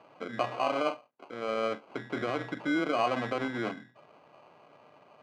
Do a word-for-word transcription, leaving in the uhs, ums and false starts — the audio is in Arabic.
تحرك اتجاهات كتير على مدار اليوم.